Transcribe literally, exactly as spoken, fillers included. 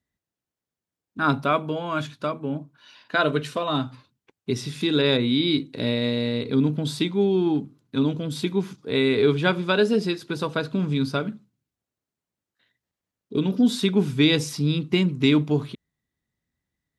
Ah, tá bom, acho que tá bom. Cara, eu vou te falar, esse filé aí, é, eu não consigo, eu não consigo, é, eu já vi várias receitas que o pessoal faz com vinho, sabe? Eu não consigo ver assim, entender o porquê.